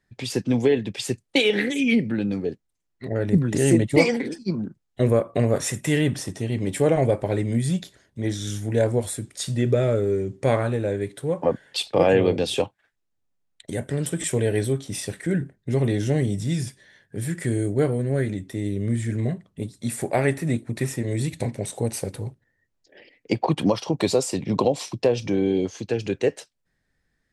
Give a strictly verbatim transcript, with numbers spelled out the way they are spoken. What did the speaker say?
Depuis cette nouvelle, depuis cette terrible nouvelle. Ouais, elle est Terrible, terrible, mais c'est tu vois, terrible. on va, on va, c'est terrible, c'est terrible. Mais tu vois, là, on va parler musique, mais je voulais avoir ce petit débat euh, parallèle avec toi. Ouais, petit Genre, parallèle, ouais, bien euh, sûr. il y a plein de trucs sur les réseaux qui circulent. Genre, les gens, ils disent, vu que Werenoi, il était musulman, et il faut arrêter d'écouter ses musiques, t'en penses quoi de ça, toi? Écoute, moi je trouve que ça, c'est du grand foutage de, foutage de tête.